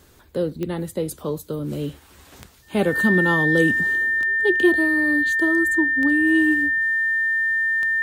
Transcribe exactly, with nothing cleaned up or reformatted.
the United States Postal, and they had her coming all late. Look at her, so sweet.